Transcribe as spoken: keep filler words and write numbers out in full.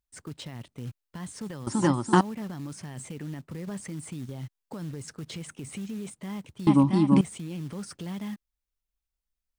Escucharte. Paso dos. Ahora vamos a hacer una prueba sencilla. Cuando escuches que Siri está activo, di sí en voz clara.